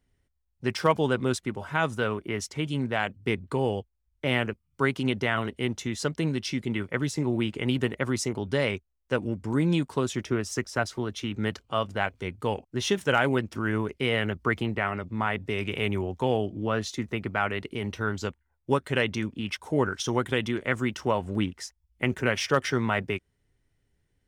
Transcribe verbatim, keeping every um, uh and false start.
The trouble that most people have, though, is taking that big goal and breaking it down into something that you can do every single week and even every single day that will bring you closer to a successful achievement of that big goal. The shift that I went through in breaking down of my big annual goal was to think about it in terms of what could I do each quarter? So what could I do every twelve weeks? And could I structure my big